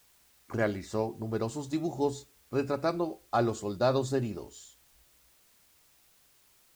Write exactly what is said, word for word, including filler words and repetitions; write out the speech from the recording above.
Realizó numerosos dibujos retratando a los soldados heridos.